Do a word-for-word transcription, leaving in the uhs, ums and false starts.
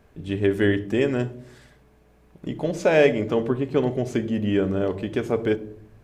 de reverter, né? E consegue. Então, por que que eu não conseguiria, né? O que que essa, pe